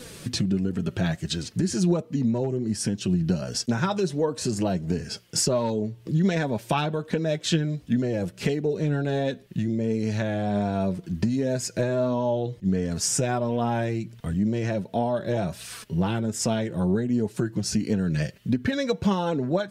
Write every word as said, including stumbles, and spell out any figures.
to deliver the packages. This is what the modem essentially does. Now, how this works is like this. So you may have a fiber connection, you may have cable internet, you may have D S L, you may have satellite, or you may have R F, line of sight, or radio frequency internet. Depending upon what